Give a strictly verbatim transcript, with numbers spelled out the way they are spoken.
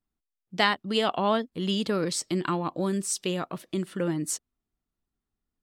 that we are all leaders in our own sphere of influence.